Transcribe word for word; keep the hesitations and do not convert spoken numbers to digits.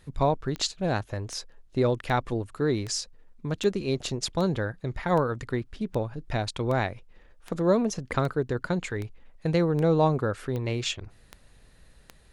Paul preached at Athens, the old capital of Greece. Much of the ancient splendor and power of the Greek people had passed away, for the Romans had conquered their country, and they were no longer a free nation.